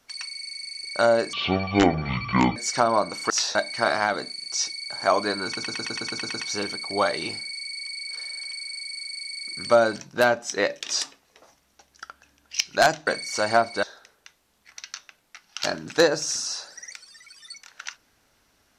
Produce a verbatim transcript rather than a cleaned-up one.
Uh, it's kind of on the fritz. I kind of have it held in a specific way. But that's it. That fritz I have to. And this